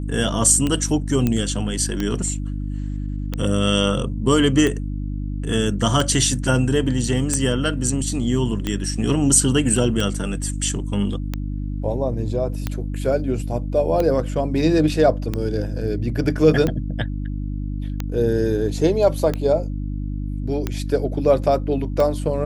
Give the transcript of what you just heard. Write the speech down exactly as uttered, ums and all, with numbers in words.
e, aslında çok yönlü yaşamayı seviyoruz. E, böyle bir e, daha çeşitlendirebileceğimiz yerler bizim için iyi olur diye düşünüyorum. Mısır'da güzel bir alternatifmiş o konuda. Vallahi Necati çok güzel diyorsun. Hatta var ya bak şu an beni de bir şey yaptım öyle. Ee, bir gıdıkladın. Ee, şey mi yapsak ya? Bu işte okullar tatil olduktan sonra